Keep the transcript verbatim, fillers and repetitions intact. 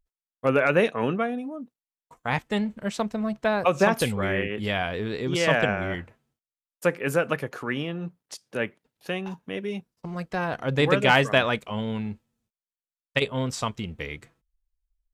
Are they are they owned by anyone? Krafton or something like that? Oh, that's something right. Weird. Yeah, it, it was yeah. something weird. It's like, is that like a Korean like thing, maybe? Something like that. Are they Where the are guys they that like own? They own something big.